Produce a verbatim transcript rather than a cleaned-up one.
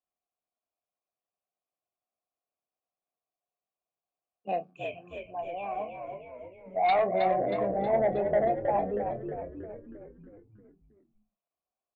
बढ़िया है। जाओ घूमने घूमने मजे करो शादी।